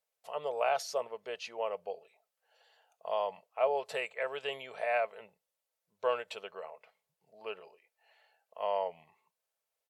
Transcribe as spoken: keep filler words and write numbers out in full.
I'm the last son of a bitch you want to bully. Um, I will take everything you have and burn it to the ground, literally. Um,